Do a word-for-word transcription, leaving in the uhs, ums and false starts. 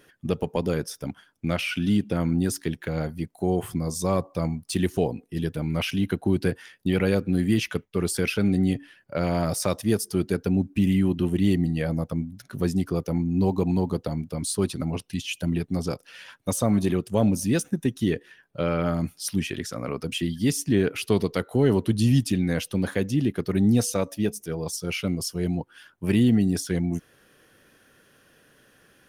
да, попадается там, нашли там несколько веков назад там телефон, или там нашли какую-то невероятную вещь, которая совершенно не а, соответствует этому периоду времени, она там возникла там много-много там, там сотен, а может тысяч там лет назад. На самом деле, вот вам известны такие а, случаи, Александр? Вот вообще есть ли что-то такое вот удивительное, что находили, которое не соответствовало совершенно своему времени, своему